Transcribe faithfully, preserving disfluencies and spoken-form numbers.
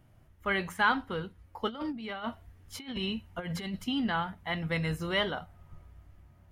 For example, Colombia, Chile, Argentina, and Venezuela.